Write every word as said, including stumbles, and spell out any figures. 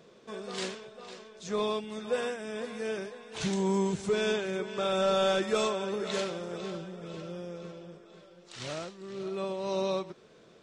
جمله کوفه میایم